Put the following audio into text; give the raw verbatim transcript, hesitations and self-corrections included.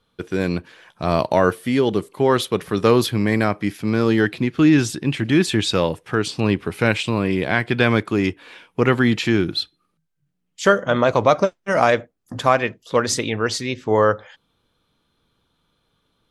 within uh, our field, of course, but for those who may not be familiar, can you please introduce yourself personally, professionally, academically, whatever you choose? Sure. I'm Michael Buckler. I've taught at Florida State University for